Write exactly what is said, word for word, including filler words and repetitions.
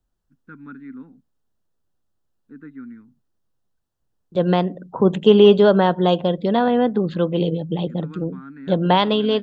जब मर्जी लो, लेते क्यों नहीं हो? जब मैं खुद के लिए जो मैं अप्लाई करती हूँ ना, वही मैं दूसरों के लिए भी अप्लाई तो करती बस हूँ। बहाने यार, जब मैं नहीं ले।